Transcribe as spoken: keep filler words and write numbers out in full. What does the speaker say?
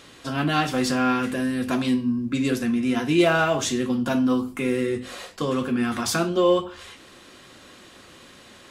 ganas, vais a tener también vídeos de mi día a día, os iré contando que, todo lo que me va pasando.